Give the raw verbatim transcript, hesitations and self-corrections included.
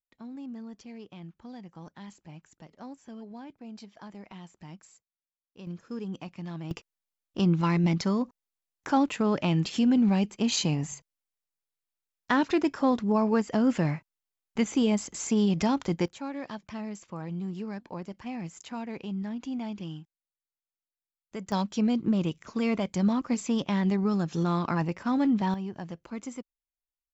only military and political aspects but also a wide range of other aspects, including economic, environmental, cultural and human rights issues. After the Cold War was over, the C S C adopted the Charter of Paris for a New Europe or the Paris Charter in nineteen ninety. The document made it clear that democracy and the rule of law are the common value of the participants.